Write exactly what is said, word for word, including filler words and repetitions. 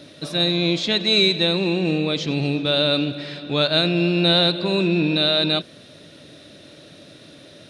بأسا شديدا وشهبا وأنا كنا نقول